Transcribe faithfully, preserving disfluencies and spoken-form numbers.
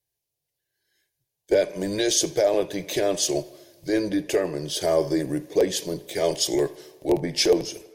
That municipality council then determines how the replacement councillor will be chosen.